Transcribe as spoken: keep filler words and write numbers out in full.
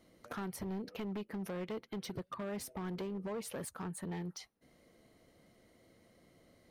consonant can be converted into the corresponding voiceless consonant.